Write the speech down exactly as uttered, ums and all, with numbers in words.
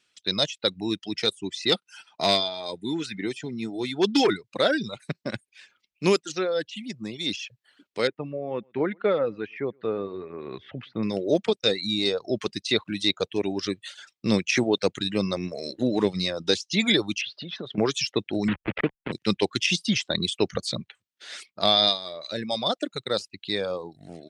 что иначе так будет получаться у всех, а вы заберете у него его долю, правильно? Ну, это же очевидные вещи. Поэтому только за счет э, собственного опыта и опыта тех людей, которые уже ну, чего-то определенном уровне достигли, вы частично сможете что-то у них почерпнуть, но только частично, а не сто процентов. А альма-матер как раз-таки в